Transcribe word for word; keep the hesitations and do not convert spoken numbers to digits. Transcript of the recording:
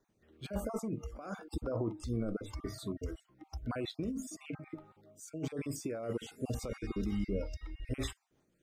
já fazem parte da rotina das pessoas, mas nem sempre são gerenciadas com sabedoria,